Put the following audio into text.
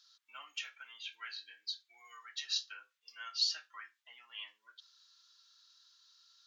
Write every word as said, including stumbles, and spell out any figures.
Non-Japanese residents were registered in a separate alien registry.